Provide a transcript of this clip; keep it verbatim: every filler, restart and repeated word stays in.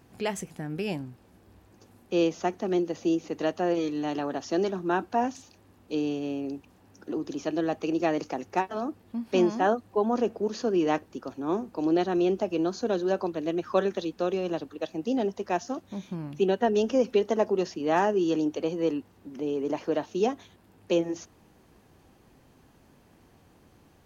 clases también. Exactamente, sí. Se trata de la elaboración de los mapas, eh, utilizando la técnica del calcado, uh-huh. pensados como recursos didácticos, ¿no? Como una herramienta que no solo ayuda a comprender mejor el territorio de la República Argentina, en este caso, uh-huh. sino también que despierta la curiosidad y el interés del, de, de la geografía, pensando